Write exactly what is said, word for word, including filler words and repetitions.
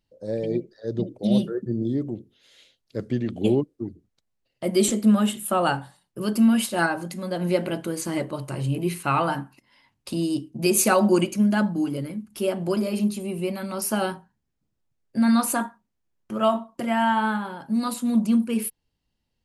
É, é do contra, é inimigo, é perigoso. Aí deixa eu te mostrar, falar. Eu vou te mostrar, vou te mandar enviar para tu essa reportagem. Ele fala que desse algoritmo da bolha, né? Que a bolha é a gente viver na nossa, na nossa própria, no nosso mundinho perfeito.